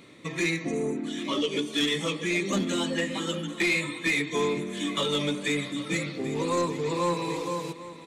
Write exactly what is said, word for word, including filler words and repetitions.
Habibu, alamati Habib, bandale alamati Habibu, alamati Habibu.